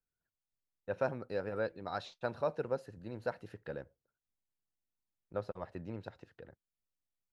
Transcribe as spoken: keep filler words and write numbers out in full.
يا فاهم يا يا- عشان خاطر بس تديني مساحتي في الكلام. لو سمحت اديني مساحتي في الكلام.